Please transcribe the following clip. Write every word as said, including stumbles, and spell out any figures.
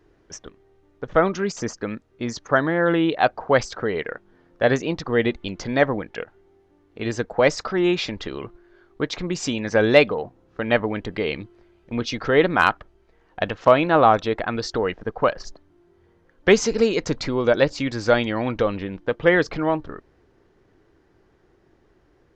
system. The Foundry system is primarily a quest creator that is integrated into Neverwinter. It is a quest creation tool which can be seen as a Lego for Neverwinter game, in which you create a map and define a logic and the story for the quest. Basically, it's a tool that lets you design your own dungeons that players can run through.